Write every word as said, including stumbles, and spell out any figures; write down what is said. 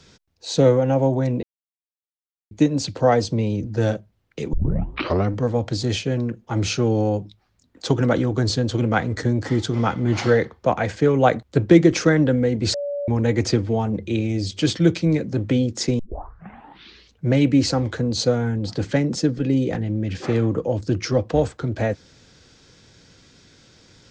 So another win didn't surprise me that it was a caliber of opposition. I'm sure talking about Jorgensen, talking about Nkunku, talking about Mudryk, but I feel like the bigger trend and maybe more negative one is just looking at the B team. Maybe some concerns defensively and in midfield of the drop-off compared